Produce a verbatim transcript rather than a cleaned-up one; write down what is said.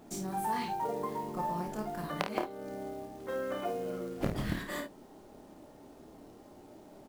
しなさい。ここ置いとくからね。